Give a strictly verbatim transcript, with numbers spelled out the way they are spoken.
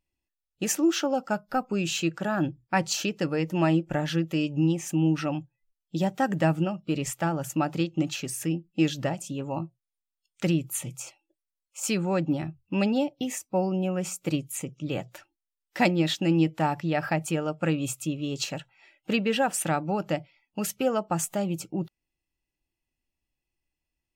и слушала, как капающий кран отсчитывает мои прожитые дни с мужем. Я так давно перестала смотреть на часы и ждать его. Тридцать. Сегодня мне исполнилось тридцать лет. Конечно, не так я хотела провести вечер. Прибежав с работы, успела поставить утро.